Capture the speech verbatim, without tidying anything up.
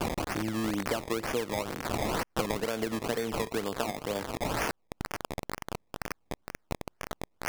quindi già questo è una grande differenza che ho notato, ecco.